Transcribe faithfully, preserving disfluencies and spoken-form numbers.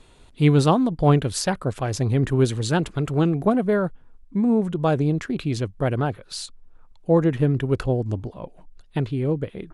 He was on the point of sacrificing him to his resentment when Guinevere, moved by the entreaties of Bredimagus, ordered him to withhold the blow, and he obeyed.